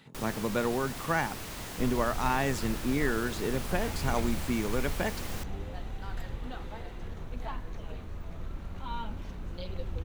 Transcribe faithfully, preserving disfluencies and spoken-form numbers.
lack of a better word, crap, into our eyes and ears, it affects how we feel. It affects